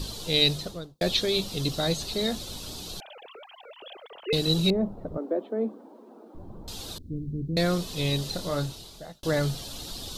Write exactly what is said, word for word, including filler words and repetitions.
and tap on battery and device care. And in here, tap on battery. Then go down and tap on background